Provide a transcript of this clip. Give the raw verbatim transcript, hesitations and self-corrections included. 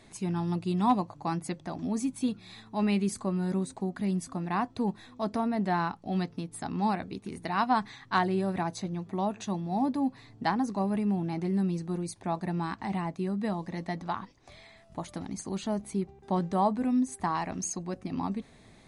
nacionalnog i novog koncepta u muzici, o medijskom rusko-ukrajinskom ratu, o tome da umetnica mora biti zdrava, ali i o vraćanju ploča u modu, danas govorimo u nedeljnom izboru iz programa Radio Beograda dva. Poštovani slušalci, po dobrom starom subotnjem običaju